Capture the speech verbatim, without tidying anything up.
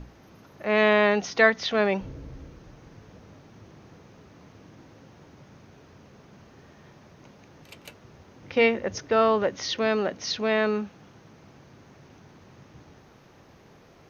And start swimming. Okay, let's go. Let's swim. Let's swim.